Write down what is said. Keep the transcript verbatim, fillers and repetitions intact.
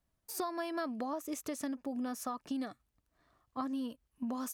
समयमा bus station पुग्न सकिनँ अनि बस